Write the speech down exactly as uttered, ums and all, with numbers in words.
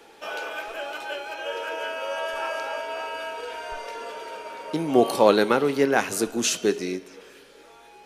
این مکالمه رو یه لحظه گوش بدید.